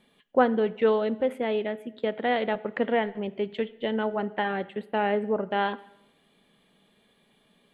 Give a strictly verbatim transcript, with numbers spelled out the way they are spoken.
Cuando yo empecé a ir al psiquiatra era porque realmente yo ya no aguantaba, yo estaba desbordada.